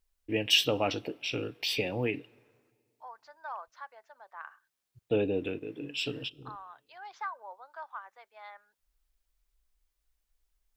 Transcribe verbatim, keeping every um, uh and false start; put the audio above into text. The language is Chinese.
这边吃的话是是甜味的。哦，真的哦，差别这么大。对对对对对，是的，是的。嗯，因为像我温哥华这边